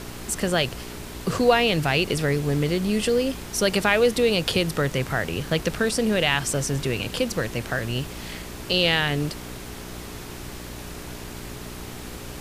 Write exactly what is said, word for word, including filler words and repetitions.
It's because, like, who I invite is very limited usually. So, like, if I was doing a kid's birthday party, like, the person who had asked us is doing a kid's birthday party, and